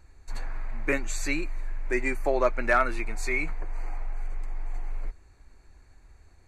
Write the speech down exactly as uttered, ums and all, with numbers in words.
bench seat. They do fold up and down, as you can see.